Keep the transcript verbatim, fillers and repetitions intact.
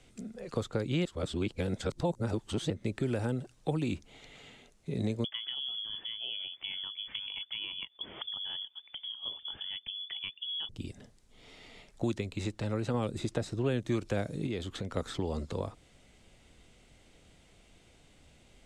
koska Jeesus asui ikänsä tohkauksusen, niin kyllä hän oli niin kuin kuitenkin sitten hän oli sama, siis tässä tulee nyt juuri tämä Jeesuksen kaksi luontoa.